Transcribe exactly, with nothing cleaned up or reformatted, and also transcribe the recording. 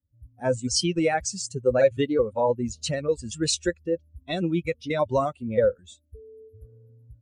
As you see, the access to the live video of all these channels is restricted, and we get geo-blocking errors.